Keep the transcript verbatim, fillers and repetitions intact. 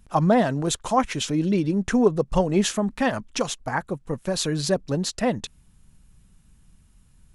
A man was cautiously leading two of the ponies from camp just back of Professor Zeppelin's tent.